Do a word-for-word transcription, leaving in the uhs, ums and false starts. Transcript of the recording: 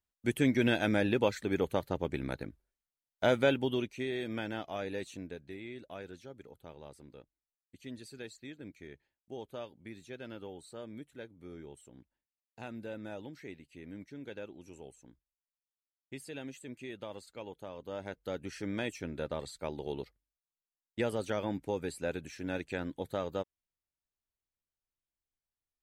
Bütün günü əməlli başlı bir otaq tapa bilmədim. Əvvəl budur ki, mənə ailə içində deyil, ayrıca bir otaq lazımdır. İkincisi də istəyirdim ki, bu otaq bircə dənə də olsa mütləq böyük olsun. Həm də məlum şeydir ki, mümkün qədər ucuz olsun. Hiss eləmişdim ki, darısqal otaqda hətta düşünmək üçün də darısqallıq olur. Yazacağım povestləri düşünərkən otaqda